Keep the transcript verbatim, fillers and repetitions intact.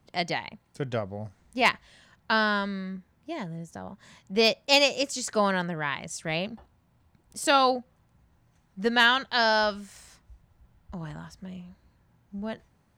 a day. It's a double. Yeah. Um, yeah, that is double. That, and it, it's just going on the rise, right? So the amount of, oh, I lost my, what,